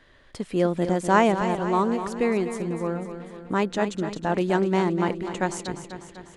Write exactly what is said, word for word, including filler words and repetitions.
To feel that as I have had a long experience in the world, my judgment about a young man might be trusted.